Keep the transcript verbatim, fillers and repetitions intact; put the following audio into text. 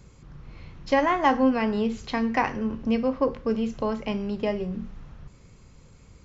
Jalan Labu Manis Changkat Neighbourhood Police Post and Media Link